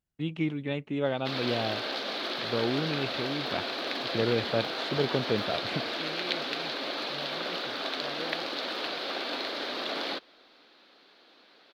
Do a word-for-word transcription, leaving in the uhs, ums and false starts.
Vi que el United iba ganando ya dos uno y dije, upa, creo que debe estar súper contenta. Sí, sí, la verdad que sí. La verdad que sí.